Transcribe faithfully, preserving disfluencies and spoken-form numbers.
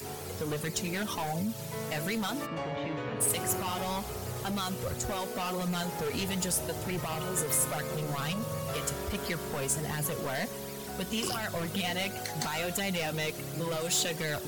delivered to your home every month. You can choose six bottle a month or twelve bottle a month, or even just the three bottles of sparkling wine. You get to pick your poison, as it were. But these are organic, biodynamic, low sugar,